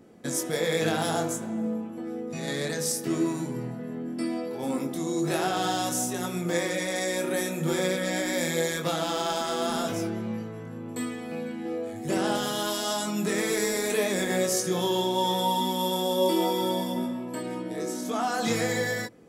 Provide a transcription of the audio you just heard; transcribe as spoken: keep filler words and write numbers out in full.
Esperanza eres tú, con tu gracia me renuevas. Grande eres Dios.